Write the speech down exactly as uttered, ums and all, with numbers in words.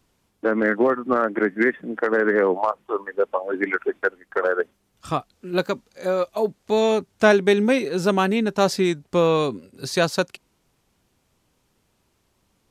د میډورډ نه ګریجویشن کړی دی او ماستر مې د انګریزي لټریچر کې کړی دی. ها لکه او په طالب علمي زمانې نه تاسو په سیاست